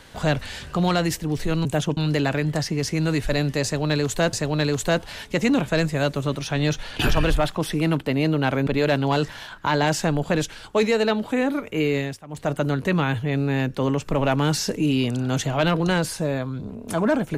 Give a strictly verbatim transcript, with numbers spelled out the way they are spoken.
Cómo la distribución de la renta sigue siendo diferente según el Eustat, según el Eustat, y haciendo referencia a datos de otros años, los hombres vascos siguen obteniendo una renta superior anual a las eh, mujeres. Hoy Día de la Mujer, eh, estamos tratando el tema en eh, todos los programas y nos llegaban algunas, eh, algunas reflexiones